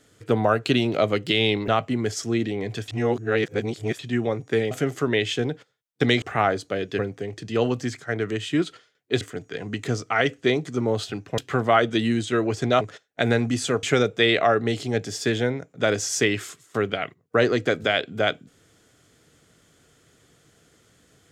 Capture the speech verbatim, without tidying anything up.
the marketing of a game not be misleading and to feel right that you need to do one thing. If information to make prize by a different thing, to deal with these kind of issues is a different thing. Because I think the most important is provide the user with enough and then be sure that they are making a decision that is safe for them, right? Like that, that, that